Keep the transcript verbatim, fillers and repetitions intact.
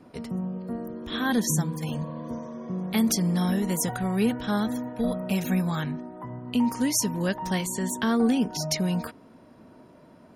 part of something, and to know there's a career path for everyone. Inclusive workplaces are linked to increase